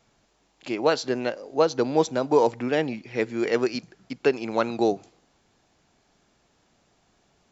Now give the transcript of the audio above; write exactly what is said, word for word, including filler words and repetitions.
Okay, what's the nu- what's the most number of durian you, have you ever eat, eaten in one go?